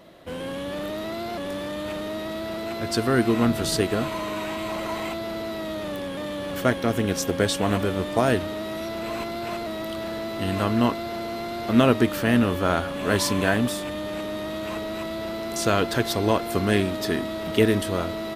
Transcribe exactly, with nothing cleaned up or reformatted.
It's a very good one for Sega. In fact, I think it's the best one I've ever played. And I'm not, I'm not a big fan of uh, racing games. So it takes a lot for me to get into a